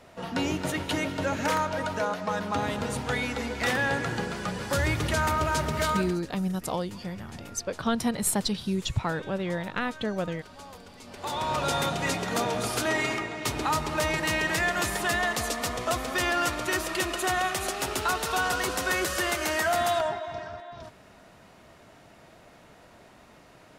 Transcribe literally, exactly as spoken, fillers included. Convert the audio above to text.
Need to kick the habit that my mind is breathing in. Break out, I've got Dude, I mean, that's all you hear nowadays. But content is such a huge part, whether you're an actor, whether you're all of it closely. I played it innocent, a feel of discontent. I'm finally facing it all.